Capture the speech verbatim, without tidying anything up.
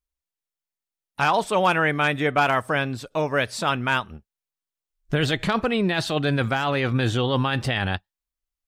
I also want to remind you about our friends over at Sun Mountain. There's a company nestled in the valley of Missoula, Montana,